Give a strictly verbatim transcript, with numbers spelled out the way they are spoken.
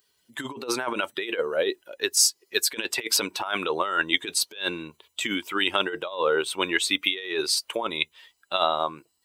Google doesn't have enough data, right? It's it's going to take some time to learn. You could spend two, three hundred dollars when your C P A is twenty. Um,